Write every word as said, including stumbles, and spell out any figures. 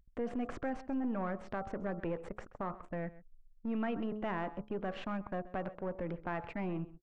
There's an express from the north, stops at Rugby at six o'clock, sir. You might meet that if you left Shorncliffe by the four thirty-five train.